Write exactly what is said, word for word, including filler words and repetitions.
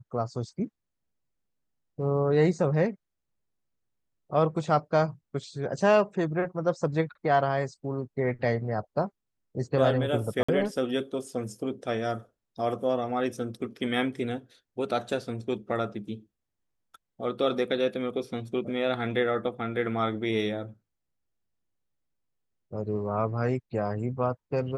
Classes की। तो यही सब है। और कुछ आपका कुछ अच्छा फेवरेट मतलब सब्जेक्ट क्या रहा है स्कूल के टाइम में आपका, इसके यार बारे में मेरा कुछ बताओ फेवरेट यार। सब्जेक्ट तो संस्कृत था यार। और तो और हमारी संस्कृत की मैम थी ना, बहुत अच्छा संस्कृत पढ़ाती थी। और तो और देखा जाए तो मेरे को संस्कृत में यार hundred out of hundred mark भी है यार। अरे वाह भाई, क्या ही बात कर रहे